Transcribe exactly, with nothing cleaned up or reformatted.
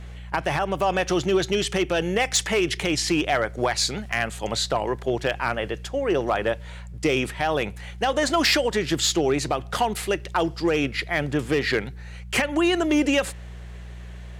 At the helm of our Metro's newest newspaper, Next Page K C, Eric Wesson, and former Star reporter and editorial writer Dave Helling. Now, there's no shortage of stories about conflict, outrage, and division. Can we in the media